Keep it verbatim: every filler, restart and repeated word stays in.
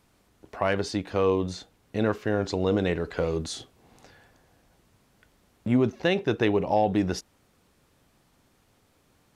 privacy codes, interference eliminator codes, you would think that they would all be the